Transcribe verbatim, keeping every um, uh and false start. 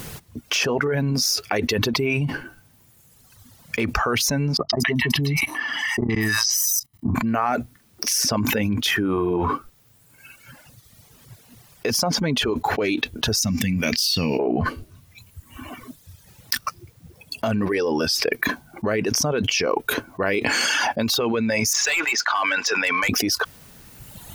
children's identity, a person's identity, is not something to, it's not something to equate to something that's so unrealistic, right? It's not a joke, right? And so when they say these comments and they make these